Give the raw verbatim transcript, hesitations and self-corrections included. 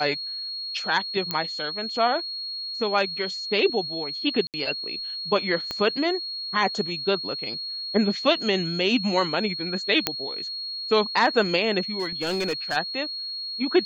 like attractive my servants are. So like your stable boy, he could be ugly, but your footman had to be good looking. And the footmen made more money than the stable boys. So if, as a man, if you were young and attractive, you could